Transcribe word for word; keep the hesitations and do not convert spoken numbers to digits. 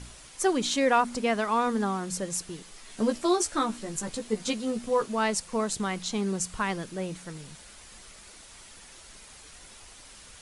So we sheered off together arm in arm, so to speak, and with fullest confidence I took the jigging port-wise course my chainless pilot laid for me.